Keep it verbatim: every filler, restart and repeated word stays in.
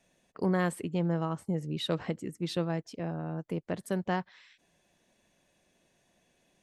U nás ideme vlastne zvyšovať, zvyšovať uh, tie percentá.